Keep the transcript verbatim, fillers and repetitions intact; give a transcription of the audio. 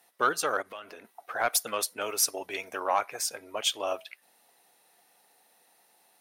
Birds are abundant, perhaps the most noticeable being the raucous and much-loved